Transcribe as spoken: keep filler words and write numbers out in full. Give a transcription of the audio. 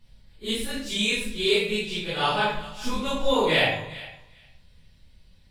इस चीजकेक दी चिकनाह्ट शुद्ध भोग ऐ।